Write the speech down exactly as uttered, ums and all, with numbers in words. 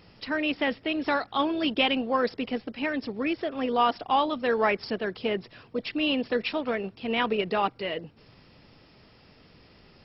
Attorney says things are only getting worse because the parents recently lost all of their rights to their kids, which means their children can now be adopted.